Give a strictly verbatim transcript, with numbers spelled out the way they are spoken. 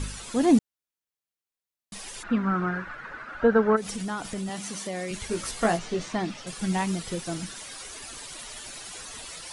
What a he murmured, though the words had not been necessary to express his sense of her magnetism.